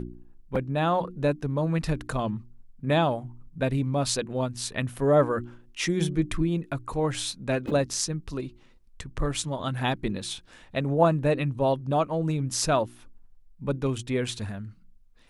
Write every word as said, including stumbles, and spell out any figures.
But now that the moment had come, now that he must at once and forever choose between a course that led simply to personal unhappiness and one that involved not only himself, but those dearest to him,